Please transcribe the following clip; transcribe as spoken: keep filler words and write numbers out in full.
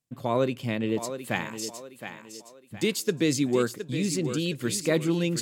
quality candidates quality fast. Candidates fast. Ditch the busy work. Use Indeed for scheduling,